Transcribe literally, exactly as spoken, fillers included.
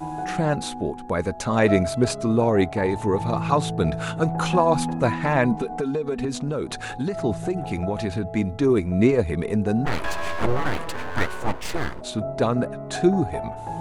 Transport by the tidings Mister Lorry gave her of her husband, and clasped the hand that delivered his note, little thinking what it had been doing near him in the night, and what, by full chance, had done to him.